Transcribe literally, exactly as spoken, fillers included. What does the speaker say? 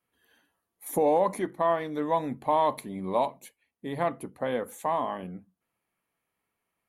For occupying the wrong parking lot, he had to pay a fine.